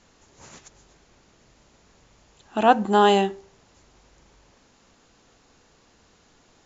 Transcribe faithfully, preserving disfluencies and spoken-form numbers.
родная